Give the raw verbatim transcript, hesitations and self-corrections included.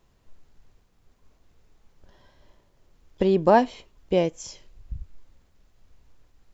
прибавь пять